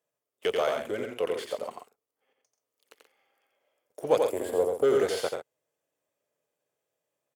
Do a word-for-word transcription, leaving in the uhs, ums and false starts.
jota en kyennyt todistamaan. Kuvat kirsivät pöydässä,